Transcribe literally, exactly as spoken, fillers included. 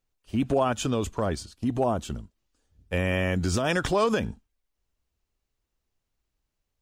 Keep watching those prices. Keep watching them. And designer clothing.